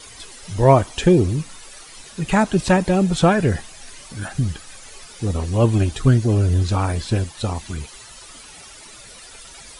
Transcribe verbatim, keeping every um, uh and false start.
brought to, the captain sat down beside her, and, with a lovely twinkle in his eye, said softly,